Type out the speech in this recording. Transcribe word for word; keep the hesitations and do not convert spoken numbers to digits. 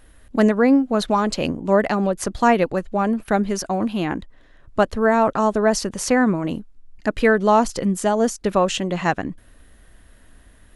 When the ring was wanting, Lord Elmwood supplied it with one from his own hand, but throughout all the rest of the ceremony appeared lost in zealous devotion to heaven.